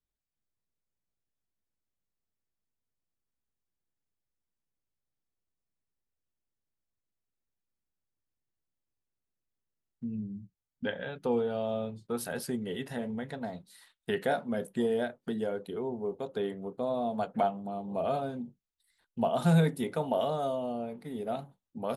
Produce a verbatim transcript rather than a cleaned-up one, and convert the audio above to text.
Ừ. Để tôi ờ, tôi sẽ suy nghĩ thêm mấy cái này. Thiệt á, mệt ghê á, bây giờ kiểu vừa có tiền vừa có mặt bằng mà mở mở chỉ có mở ờ, cái gì đó, mở